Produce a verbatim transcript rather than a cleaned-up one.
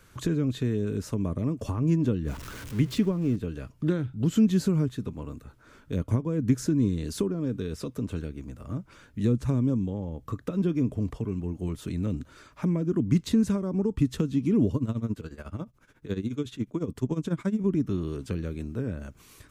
국제정치에서 말하는 광인 전략, 미치광이 전략. 네. 무슨 짓을 할지도 모른다. 예, 과거에 닉슨이 소련에 대해 썼던 전략입니다. 여타하면 뭐 극단적인 공포를 몰고 올 수 있는 한마디로 미친 사람으로 비춰지길 원하는 전략. 예, 이것이 있고요. 두 번째 하이브리드 전략인데